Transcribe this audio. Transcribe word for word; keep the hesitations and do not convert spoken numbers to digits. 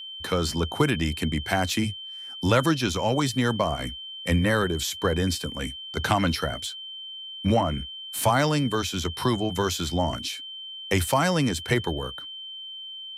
Because liquidity can be patchy, leverage is always nearby, and narratives spread instantly. The common traps. one. Filing versus approval versus launch. A filing is paperwork.